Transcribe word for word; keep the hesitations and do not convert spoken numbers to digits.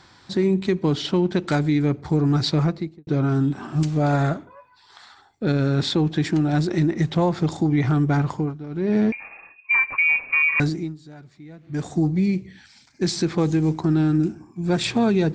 اینکه با صوت قوی و پرمساحتی که دارن و صوتشون از انعطاف خوبی هم برخورداره، از این ظرفیت به خوبی استفاده بکنن و شاید